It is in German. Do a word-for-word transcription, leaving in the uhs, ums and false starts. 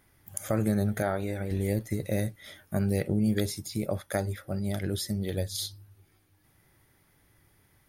Folgende Karriere lehrte er an der University of California, Los Angeles.